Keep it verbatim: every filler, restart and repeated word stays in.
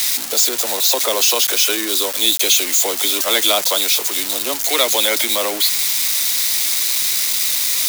Beszéltem a szakállas saskesejű, ez a négykesejű faj közül a leglátványosabb, hogy úgy mondjam. Korábban eltűnt már a húsz.